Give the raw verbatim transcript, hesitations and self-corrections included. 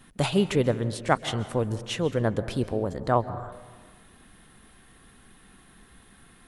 The hatred of instruction for the children of the people was a dogma.